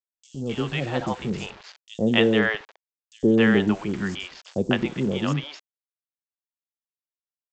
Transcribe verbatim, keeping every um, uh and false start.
you know, you know they've had healthy teams, teams. and, and they're they're, they're in the weaker East. East. I think, I think that, you know, the East